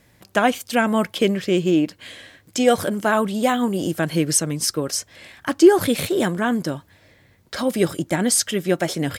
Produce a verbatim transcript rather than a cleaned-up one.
Daeth dramor cyn rhy hir. Diolch yn fawr iawn i Ifan Hughes am ein sgwrs, a diolch i chi am wrando. Cofiwch i danysgrifio felly newch